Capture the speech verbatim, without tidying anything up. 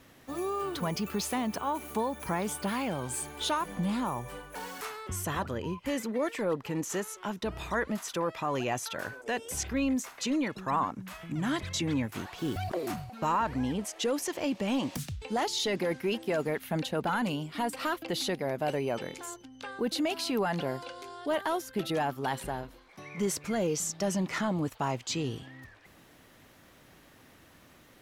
twenty percent off full-price styles. Shop now. Sadly, his wardrobe consists of department store polyester that screams junior prom, not junior V P. Bob needs Joseph A. Bank. Less sugar Greek yogurt from Chobani has half the sugar of other yogurts, which makes you wonder, what else could you have less of? This place doesn't come with five G.